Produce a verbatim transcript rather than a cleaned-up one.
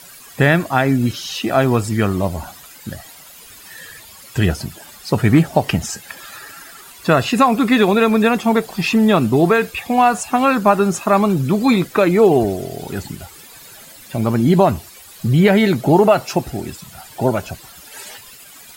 Damn, I wish I was your lover. 네, 들으셨습니다. 소피 B. 호킨스. 자, 시사 엉뚱 퀴즈. 오늘의 문제는 천구백구십 년 노벨 평화상을 받은 사람은 누구일까요? 였습니다. 정답은 이 번 미하일 고르바초프였습니다. 고르바초프.